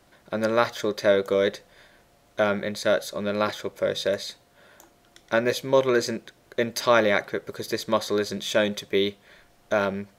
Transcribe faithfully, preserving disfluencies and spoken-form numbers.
and the lateral pterygoid um, inserts on the lateral process. And this model isn't entirely accurate because this muscle isn't shown to be um,